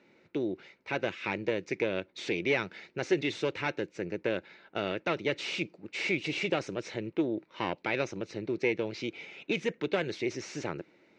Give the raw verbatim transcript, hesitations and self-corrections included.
度，它的含的这个水量，那甚至说它的整个的呃，到底要去去去去到什么程度，好白到什么程度，这些东西一直不断的随时市场的